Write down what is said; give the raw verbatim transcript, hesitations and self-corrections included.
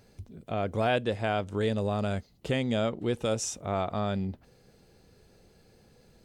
Uh, glad to have Ray and Alana Kanga with us uh, on